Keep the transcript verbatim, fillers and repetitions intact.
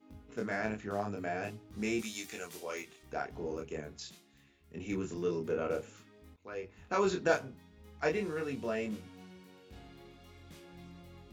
the man if you're on the man. Maybe you can avoid that goal against. And he was a little bit out of play. That was that. I didn't really blame